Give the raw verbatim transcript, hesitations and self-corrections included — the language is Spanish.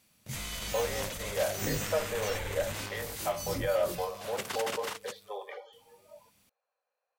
Hoy en día, esta teoría es apoyada por muy pocos estudios.